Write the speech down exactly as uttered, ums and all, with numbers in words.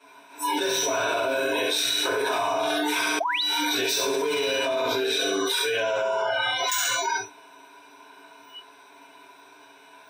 This one is pretty hard. It's a weird composition. Yeah.